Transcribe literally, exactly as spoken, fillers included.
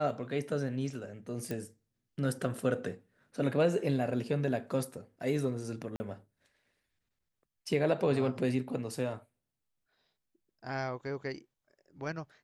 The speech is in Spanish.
Ah, porque ahí estás en isla, entonces no es tan fuerte. O sea, lo que pasa es en la religión de la costa. Ahí es donde es el problema. Si a Galápagos igual Ah, puedes ir cuando sea. ah, ok, ok. Bueno,